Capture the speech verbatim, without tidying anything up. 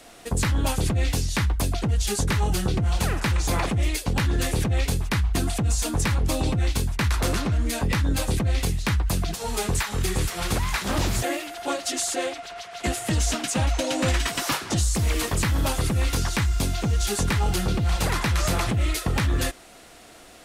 It's on my face, it's just going round. Cause I hate when they fake and feel some type of way. But when you're in the face, nowhere to be found. No, say what you say, you feel some type of way. Just say it to my face, it's just going round. Cause I hate when they